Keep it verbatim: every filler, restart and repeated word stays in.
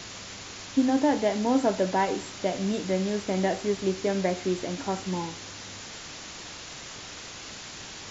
He noted that most of the bikes that meet the new standards use lithium batteries and cost more.